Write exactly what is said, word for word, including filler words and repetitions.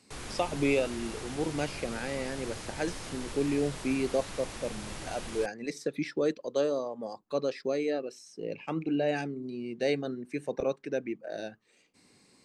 صاحبي الامور ماشيه معايا يعني، بس حاسس ان كل يوم في ضغط اكتر من اللي قبله. يعني لسه في شويه قضايا معقده شويه، بس الحمد لله يعني دايما في فترات كده بيبقى